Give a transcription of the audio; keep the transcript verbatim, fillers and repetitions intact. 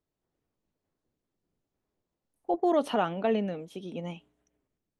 호불호 잘 안 갈리는 음식이긴 해.